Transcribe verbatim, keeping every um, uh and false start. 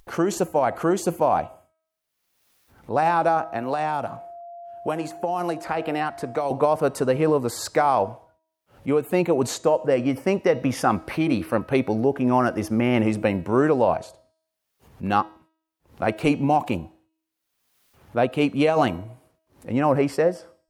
Crucify, crucify. Louder and louder. When he's finally taken out to Golgotha, to the hill of the skull, you would think it would stop there. You'd think there'd be some pity from people looking on at this man who's been brutalised. No. They keep mocking. They keep yelling. And you know what he says?